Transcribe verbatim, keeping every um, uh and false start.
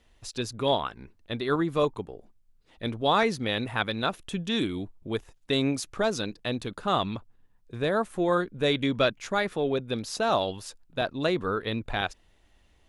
is gone and irrevocable, and wise men have enough to do with things present and to come, therefore they do but trifle with themselves that labor in past.